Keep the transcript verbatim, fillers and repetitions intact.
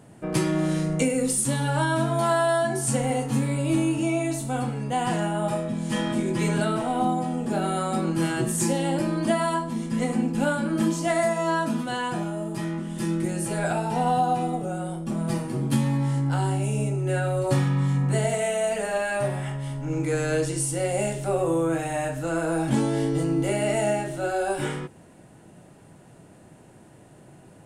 If someone said three years from now you'd be long gone, I'd stand up and punch them out, 'cause they're all wrong. I know better, 'cause you said forever and ever.